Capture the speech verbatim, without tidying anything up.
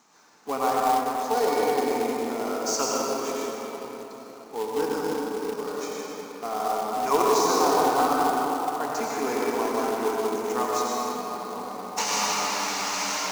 When I play uh, subdivision or rhythm in English, uh, notice that I'm not articulating like I would with the drums.